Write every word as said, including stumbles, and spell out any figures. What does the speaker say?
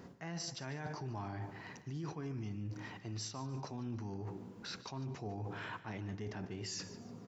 S. Jayakumar, Lee Hui Min, and Song Konpo are in the database.